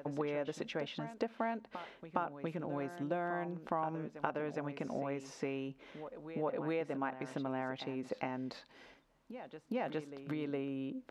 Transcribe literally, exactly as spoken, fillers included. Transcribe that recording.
where the situation is different, but we can always learn from others, and we can always see what, where there might be similarities, and yeah, just, yeah, just really